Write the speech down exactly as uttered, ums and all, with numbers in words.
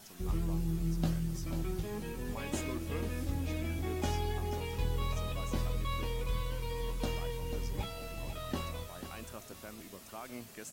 zum Nachbarn zu rennen. So, Mainz null fünf spielen wird am Sonntag fünfzehn Uhr dreißig angetreten und live auf der Zone bei Eintracht F M übertragen. Gestern